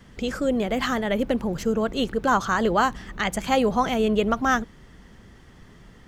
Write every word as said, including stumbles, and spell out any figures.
ที่คืนเนี่ยได้ทานอะไรที่เป็นผงชูรสอีกหรือเปล่าคะหรือว่าอาจจะแค่อยู่ห้องแอร์เย็นๆมากๆ